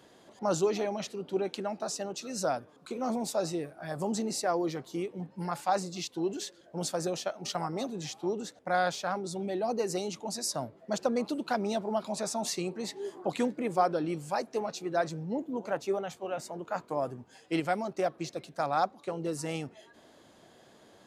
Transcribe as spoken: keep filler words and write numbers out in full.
mas hoje é uma estrutura que não está sendo utilizada. O que nós vamos fazer? É, vamos iniciar hoje aqui uma fase de estudos, vamos fazer um chamamento de estudos para acharmos um melhor desenho de concessão. Mas também tudo caminha para uma concessão simples, porque um privado ali vai ter uma atividade muito lucrativa na exploração do cartódromo. Ele vai manter a pista que está lá, porque é um desenho